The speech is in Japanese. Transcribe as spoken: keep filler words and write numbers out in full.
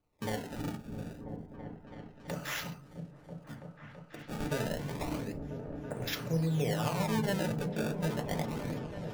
息子にも